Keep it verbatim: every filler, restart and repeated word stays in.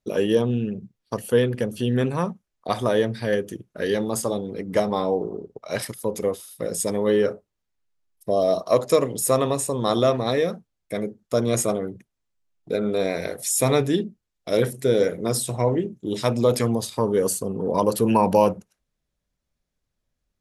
الأيام حرفيا كان في منها أحلى أيام حياتي، أيام مثلا الجامعة وآخر فترة في ثانوية. فأكتر سنة مثلا معلقة معايا كانت تانية ثانوي، لأن في السنة دي عرفت ناس صحابي لحد دلوقتي هم صحابي أصلا وعلى طول مع بعض.